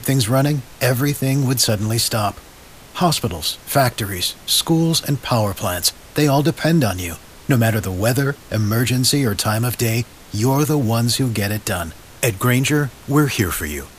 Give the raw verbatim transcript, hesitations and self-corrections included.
things running, everything would suddenly stop. Hospitals, factories, schools, and power plants, they all depend on you. No matter the weather, emergency, or time of day, you're the ones who get it done. At Grainger, we're here for you